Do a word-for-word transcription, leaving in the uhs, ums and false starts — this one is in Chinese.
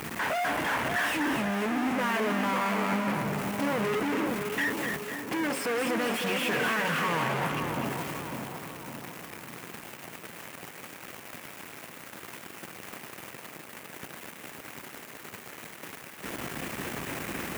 明白了吗？这所谓的提示爱好。